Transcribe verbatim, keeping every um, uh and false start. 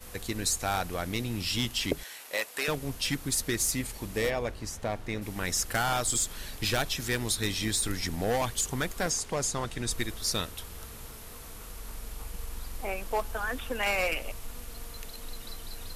aqui no estado, a meningite, é, tem algum tipo específico dela que está tendo mais casos? Já tivemos registros de mortes? Como é que está a situação aqui no Espírito Santo? É importante, né,